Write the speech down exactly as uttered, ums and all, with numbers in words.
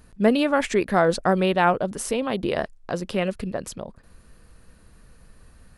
Many of our streetcars are made out of the same idea as a can of condensed milk.